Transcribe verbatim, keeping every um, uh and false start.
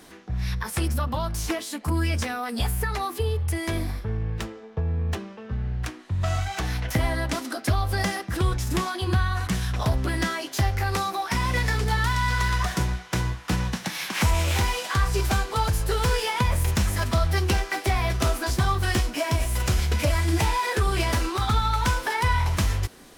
A Sitwa bot się szykuje, działa niesamowity. Telebot gotowy, klucz w dłoni ma. OpenAI czeka nową erę nam da. Hej, hej, a Sitwa bot tu jest. Za botem G P T poznasz nowy gest. Generuje mowę.